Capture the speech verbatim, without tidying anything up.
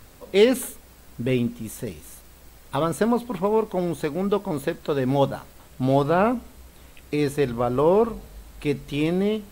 es veintiséis. Avancemos por favor con un segundo concepto de moda. Moda es el valor que tiene